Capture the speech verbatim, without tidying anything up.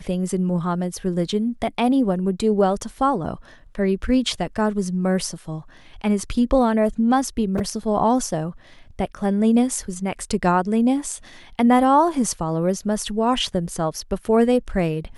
things in Muhammad's religion that anyone would do well to follow, for he preached that God was merciful, and his people on earth must be merciful also, that cleanliness was next to godliness, and that all his followers must wash themselves before they prayed,